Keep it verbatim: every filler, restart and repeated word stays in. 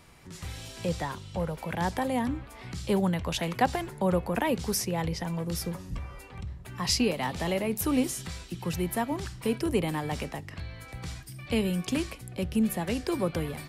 Eta orokorra atalean, eguneko sailkapen orokorra ikusi ahal izango duzu. Hasiera atalera itzuliz, ikus ditzagun gehitu diren aldaketak. Egin klik ekintza gehitu botoia.